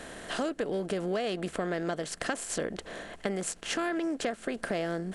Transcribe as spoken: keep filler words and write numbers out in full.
Hope it will give way before my mother's custard and this charming Geoffrey crayon.